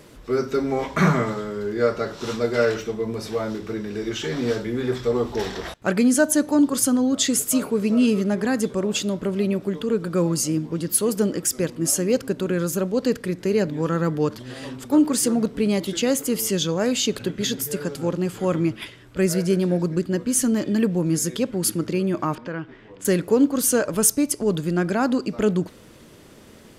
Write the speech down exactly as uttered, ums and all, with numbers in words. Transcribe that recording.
Поэтому я так предлагаю, чтобы мы с вами приняли решение и объявили второй конкурс. Организация конкурса на лучший стих о вине и винограде поручена Управлению культуры Гагаузии. Будет создан экспертный совет, который разработает критерии отбора работ. В конкурсе могут принять участие все желающие, кто пишет в стихотворной форме. Произведения могут быть написаны на любом языке по усмотрению автора. Цель конкурса – воспеть оду винограду и продукту.